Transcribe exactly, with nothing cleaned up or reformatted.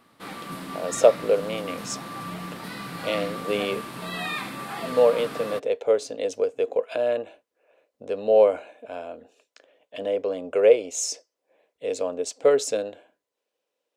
uh, subtler meanings. And the more intimate a person is with the Quran, the more um, enabling grace is on this person,